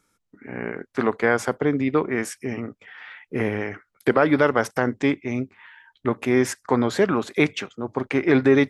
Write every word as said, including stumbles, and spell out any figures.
eh, de lo que has aprendido es en, eh, te va a ayudar bastante en lo que es conocer los hechos, ¿no? Porque el derecho